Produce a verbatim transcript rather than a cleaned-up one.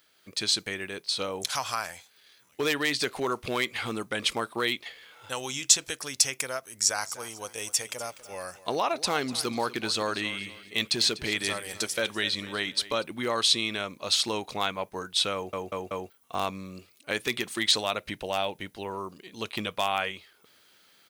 anticipated it. So how high? Well, they raised a quarter point on their benchmark rate. Now, will you typically take it up exactly what they take it up, or? A lot of times the market has already anticipated the Fed raising rates, but we are seeing a, a slow climb upward. So, oh, oh, um, I think it freaks a lot of people out. People are looking to buy